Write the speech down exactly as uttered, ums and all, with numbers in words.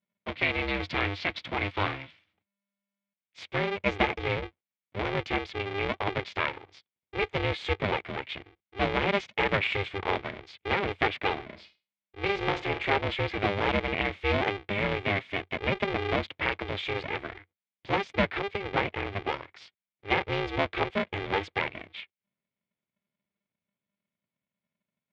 Acadian News Time six twenty-five. Spring, is that you? Warmer temps mean new Allbirds styles. Meet the new Superlight collection. The lightest ever shoes from Allbirds, now in fresh colors. These must-have travel shoes have a lighter-than-air feel and barely there fit that make them the most packable shoes ever. Plus, they're comfy right out of the box. That means more comfort and less baggage.